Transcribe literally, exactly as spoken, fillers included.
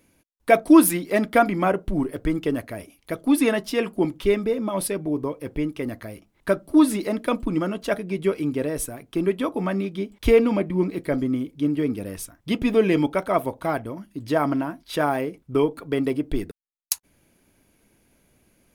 Kakuzi en kambi mar pur e piny Kenya kae. Kakuzi en achiel kuom kembe ma osebudho e piny Kenya kae. Kakuzi en kampuni manochak gi jo Ingeresa kendo jogo manigi keno maduong' e kambini gin jo Ingeresa. Gipidho lemo kaka avocado, jamna, chai, dhok bende gipidho.